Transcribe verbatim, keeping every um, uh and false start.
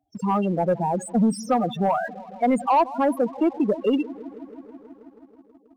Italian leather bags, and so much more. And it's all priced like fifty to eighty...